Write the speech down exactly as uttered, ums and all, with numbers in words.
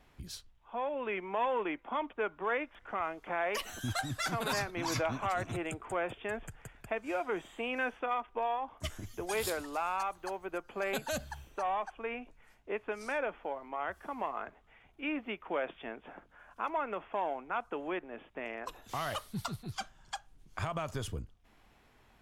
Holy moly, pump the brakes, Cronkite. Coming at me with the hard-hitting questions. Have you ever seen a softball? The way they're lobbed over the plate softly? It's a metaphor, Mark. Come on. Easy questions. I'm on the phone, not the witness stand. All right. How about this one?